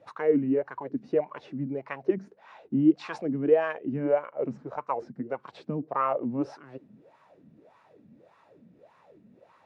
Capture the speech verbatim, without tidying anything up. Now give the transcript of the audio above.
Пускаю ли я какой-то всем очевидный контекст. И, честно говоря, я расхохотался, когда прочитал про